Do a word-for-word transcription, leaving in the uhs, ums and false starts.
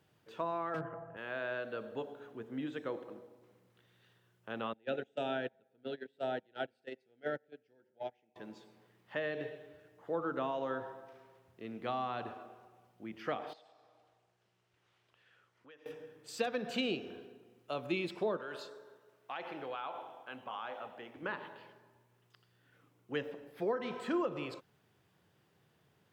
guitar and a book with music open. And on the other side, the familiar side, United States of America, George Washington's head, quarter dollar, in God we trust. With seventeen of these quarters, I can go out and buy a Big Mac. With forty-two of these